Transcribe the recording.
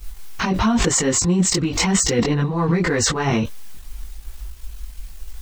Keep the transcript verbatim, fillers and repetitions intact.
Hypothesis needs to be tested in a more rigorous way.